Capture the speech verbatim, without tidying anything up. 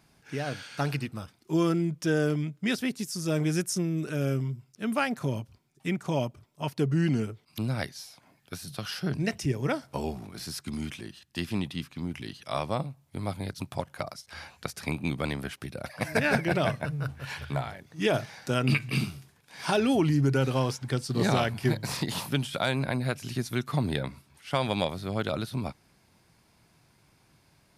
Ja, danke Dietmar. Und ähm, mir ist wichtig zu sagen, wir sitzen ähm, im Weinkorb, in Korb, auf der Bühne. Nice. Das ist doch schön. Nett hier, oder? Oh, es ist gemütlich. Definitiv gemütlich. Aber wir machen jetzt einen Podcast. Das Trinken übernehmen wir später. Ja, genau. Nein. Ja, dann hallo, Liebe da draußen, kannst du doch ja, sagen, Kim. Ich wünsche allen ein herzliches Willkommen hier. Schauen wir mal, was wir heute alles so machen.